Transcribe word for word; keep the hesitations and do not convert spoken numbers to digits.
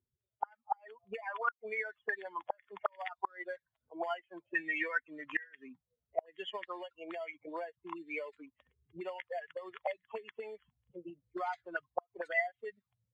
I, I, yeah, I work in New York City. I'm a pest control operator. I'm licensed in New York and New Jersey. And I just want to let you know you can rest easy, Opie. You don't, uh, those egg casings can be dropped in a bucket of acid,